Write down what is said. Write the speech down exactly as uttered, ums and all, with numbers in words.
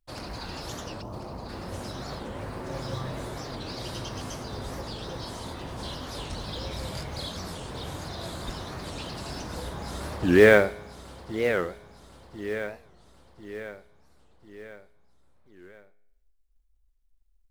Yeah, yeah, yeah, yeah, yeah, yeah.